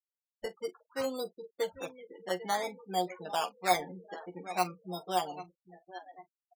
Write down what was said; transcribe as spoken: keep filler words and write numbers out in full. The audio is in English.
It's extremely suspicious. There's no information about brains that didn't come from a brain.